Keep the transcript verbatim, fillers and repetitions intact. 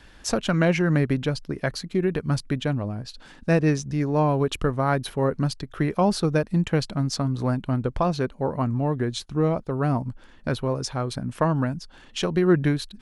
Such a measure may be justly executed, it must be generalized. That is, the law which provides for it must decree also that interest on sums lent on deposit or on mortgage throughout the realm, as well as house and farm rents, shall be reduced